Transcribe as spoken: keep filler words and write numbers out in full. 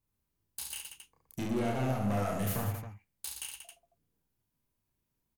ìwé ará àmàrà mẹ́fà.